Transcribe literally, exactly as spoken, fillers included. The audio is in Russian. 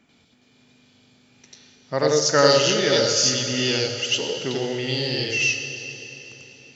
Расскажи о себе, что ты умеешь.